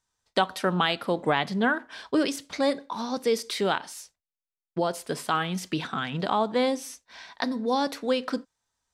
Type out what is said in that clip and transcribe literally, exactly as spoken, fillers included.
Doctor Michael Gradner will explain all this to us. What's the science behind all this, and what we could